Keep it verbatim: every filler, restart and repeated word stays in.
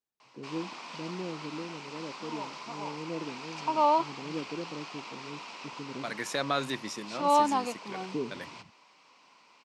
Entonces, vamos a hacerlo de manera aleatoria, no en orden, ¿no? Hago. De manera aleatoria para que podamos distinguir. Para que sea más difícil, ¿no? Sí, sí, sí, claro. Sí. Dale.